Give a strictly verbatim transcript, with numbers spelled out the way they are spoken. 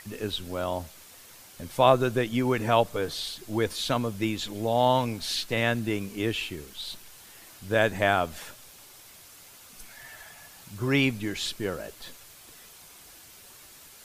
as well. And Father, that you would help us with some of these long-standing issues that have grieved your Spirit.